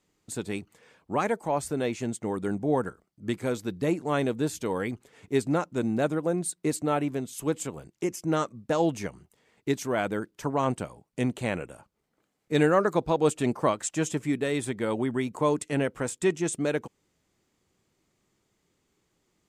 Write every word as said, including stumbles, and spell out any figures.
right across the nation's northern border, because the dateline of this story is not the Netherlands, it's not even Switzerland, it's not Belgium, it's rather Toronto in Canada. In an article published in Crux just a few days ago, we read, quote, in a prestigious medical